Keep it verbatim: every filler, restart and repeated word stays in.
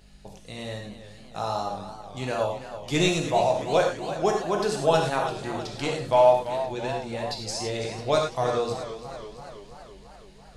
and um, you know, getting involved. What what what does one have to do to get involved within the N T C A, and what are those